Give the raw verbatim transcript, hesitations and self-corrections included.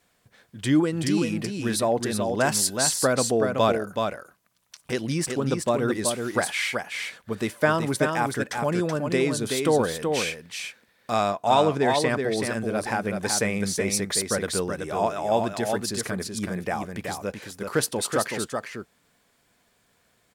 do indeed, do indeed result, result in less, in less spreadable, spreadable butter. butter. At least At when least the butter, when the is, butter fresh. is fresh. What they found, what they was, found that was that after twenty-one days of storage, storage uh, all, uh, of their all samples of their samples ended up having ended the same, same basic, basic spreadability. spreadability. All, all the differences, all the differences kind of evened out because, the, because the, the crystal, the crystal structure, structure